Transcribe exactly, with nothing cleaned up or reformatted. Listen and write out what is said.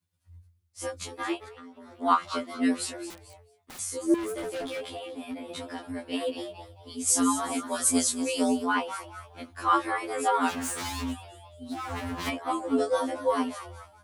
So tonight, watch in the nursery. As soon as the figure came in and took up her baby, he saw it was his real wife, and caught her in his arms. "You are my own beloved wife.